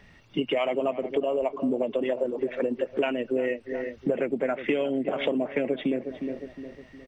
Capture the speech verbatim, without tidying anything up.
y que ahora con la apertura de las convocatorias de los diferentes planes de, de recuperación, transformación, resiliencia,